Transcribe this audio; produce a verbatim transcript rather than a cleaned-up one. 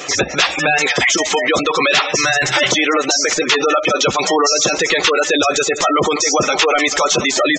Backbang, ciuffo biondo come Rapman. Giro lo snapback se vedo la pioggia, fanculo la gente che ancora si elogia. Se parlo con te guarda ancora mi scoccia. Di solito